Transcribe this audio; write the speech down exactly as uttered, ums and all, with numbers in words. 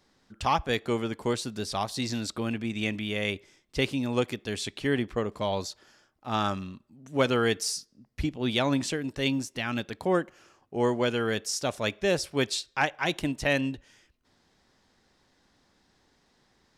topic over the course of this offseason is going to be the N B A taking a look at their security protocols, um, whether it's people yelling certain things down at the court or whether it's stuff like this, which I, I contend